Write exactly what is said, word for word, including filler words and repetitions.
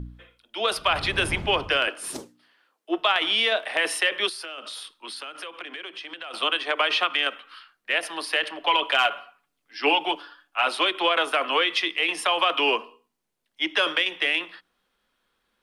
Duas partidas importantes. O Bahia recebe o Santos. O Santos é o primeiro time da zona de rebaixamento, décimo sétimo colocado. Jogo às oito horas da noite em Salvador. E também tem